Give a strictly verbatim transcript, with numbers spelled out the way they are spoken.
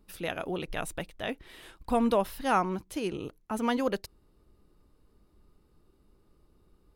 flera olika aspekter. Kom då fram till, alltså man gjorde